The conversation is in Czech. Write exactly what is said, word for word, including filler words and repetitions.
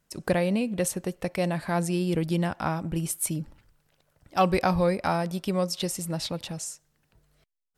z Ukrajiny, kde se teď také nachází její rodina a blízcí. Albi, ahoj a díky moc, že jsi našla čas.